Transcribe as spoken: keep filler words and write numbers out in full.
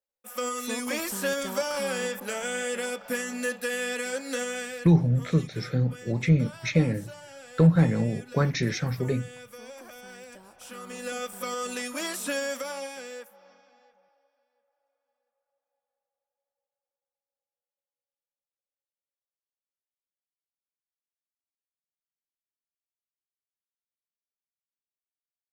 陆鸿，字子春，吴郡吴县人，东汉人物，官至尚书令。